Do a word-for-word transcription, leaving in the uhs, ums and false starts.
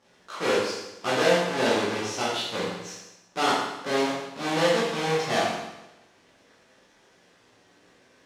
Of course, I don't know with such things, but then you never can tell.